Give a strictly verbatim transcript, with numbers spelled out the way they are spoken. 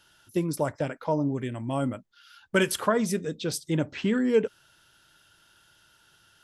things like that at Collingwood in a moment. But it's crazy that just in a period